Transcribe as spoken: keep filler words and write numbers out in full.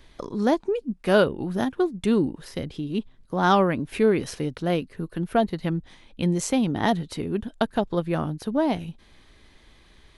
"Let me go, that will do," said he, glowering furiously at Lake, who confronted him in the same attitude a couple of yards away.